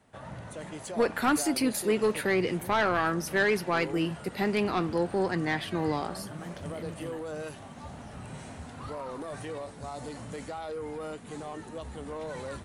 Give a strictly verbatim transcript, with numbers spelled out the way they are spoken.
What constitutes legal trade in firearms varies widely, depending on local and national laws. Well, not if you're like the, the guy who's working on Rock and Roll,